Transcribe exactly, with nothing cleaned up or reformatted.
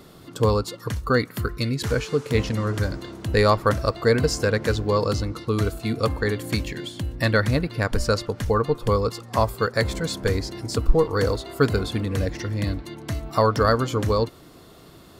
Toilets are great for any special occasion or event. They offer an upgraded aesthetic as well as include a few upgraded features. And our handicap accessible portable toilets offer extra space and support rails for those who need an extra hand. Our drivers are well